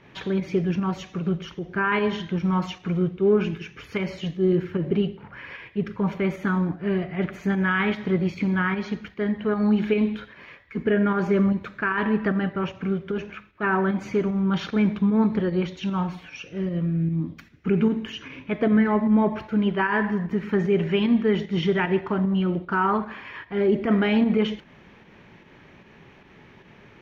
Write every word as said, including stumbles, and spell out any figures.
excelência dos nossos produtos locais, dos nossos produtores, dos processos de fabrico e de confecção artesanais, tradicionais, e portanto é um evento que para nós é muito caro e também para os produtores, porque além de ser uma excelente montra destes nossos um, produtos, é também uma oportunidade de fazer vendas, de gerar economia local uh, e também deste